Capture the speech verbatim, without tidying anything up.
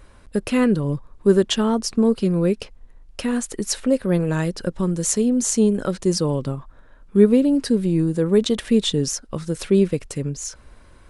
A candle, with a charred smoking wick, cast its flickering light upon the same scene of disorder, revealing to view the rigid features of the three victims.